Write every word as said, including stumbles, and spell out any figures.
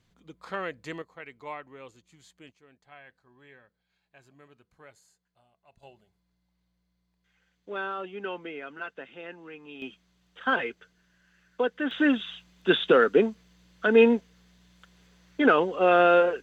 the current Democratic guardrails that you've spent your entire career as a member of the press uh, upholding? Well, you know me. I'm not the hand-wringy type, but this is disturbing. I mean, you know, uh,